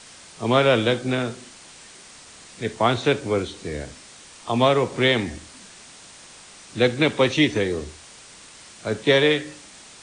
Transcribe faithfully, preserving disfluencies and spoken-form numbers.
અમારા લગ્ન એ પાંસઠ વર્ષ થયા. અમારો પ્રેમ લગ્ન પછી થયો. અત્યારે